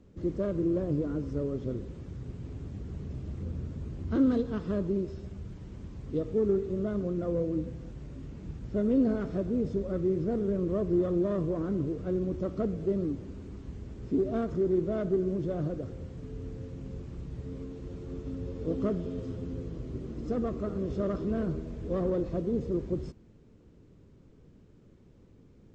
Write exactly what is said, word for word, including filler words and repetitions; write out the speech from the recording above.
كتاب الله عز وجل. أما الأحاديث يقول الإمام النووي فمنها حديث أبي ذر رضي الله عنه المتقدم في آخر باب المجاهدة، وقد سبق أن شرحناه، وهو الحديث القدسي.